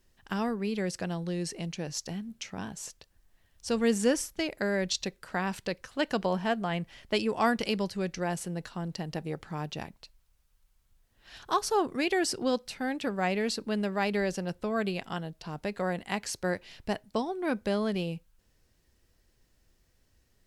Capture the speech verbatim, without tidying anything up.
our reader is going to lose interest and trust. So resist the urge to craft a clickable headline that you aren't able to address in the content of your project. Also, readers will turn to writers when the writer is an authority on a topic or an expert, but vulnerability